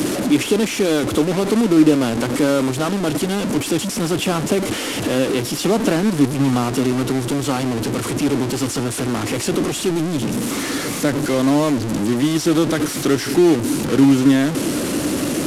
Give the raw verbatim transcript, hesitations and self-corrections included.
Ještě než k tomuhle tomu dojdeme, tak možná mi, Martine, pojďte říct na začátek, jaký třeba trend vy vnímáte, dejme tomu v tom zájmu, ty prvky té robotizace ve firmách, jak se to prostě vyvíjí? Tak no, vyvíjí se to tak trošku různě.